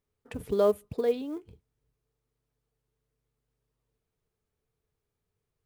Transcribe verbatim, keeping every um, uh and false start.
of love playing?